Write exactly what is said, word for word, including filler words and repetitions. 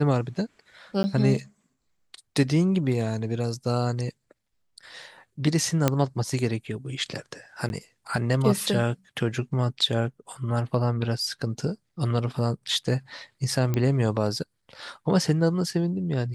Değil mi harbiden? Hı hı. Hani dediğin gibi yani biraz daha hani birisinin adım atması gerekiyor bu işlerde. Hani anne mi Kesin. atacak, çocuk mu atacak? Onlar falan biraz sıkıntı. Onları falan işte insan bilemiyor bazen. Ama senin adına sevindim yani.